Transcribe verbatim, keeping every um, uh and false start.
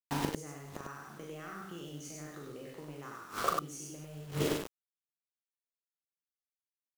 presenta delle ampie insenature come la Quincy Media